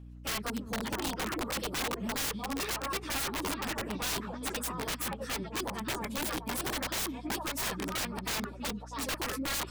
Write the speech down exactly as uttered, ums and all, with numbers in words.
การโควิด -สิบเก้า มีการพูดคุยกันอยู่นะคะว่าถ้าประเทศไทยไม่สามารถเปิดได้จะเป็นสัญลักษณ์สำคัญให้กับการเปิดประเทศไทยและซึ่งเราก็มีความเสี่ยงเหมือนกันกับการเป็นเชื้อโควิด -สิบเก้า